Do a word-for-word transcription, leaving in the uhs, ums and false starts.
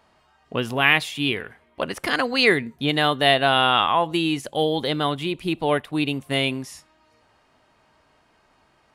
was last year. But it's kind of weird, you know, that uh, all these old M L G people are tweeting things.